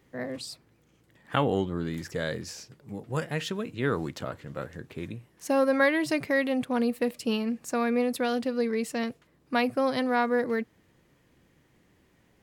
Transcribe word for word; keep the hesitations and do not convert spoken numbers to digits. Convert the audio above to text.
How old were these guys? What, what actually, what year are we talking about here, Katie? So the murders occurred in twenty fifteen, so I mean it's relatively recent. Michael and Robert were